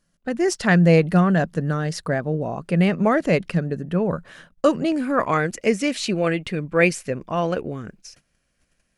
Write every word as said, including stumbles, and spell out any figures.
By this time they had gone up the nice gravel walk, and Aunt Martha had come to the door, opening her arms as if she wanted to embrace them all at once.